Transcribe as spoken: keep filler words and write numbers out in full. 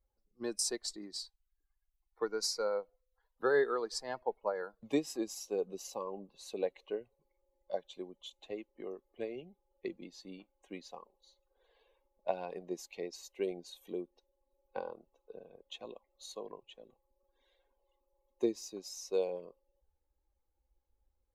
mid sixties for this uh, very early sample player. This is uh, the sound selector, actually, which tape you're playing, A B C, three sounds. Uh, in this case, strings, flute, and uh, cello, solo cello. This is uh,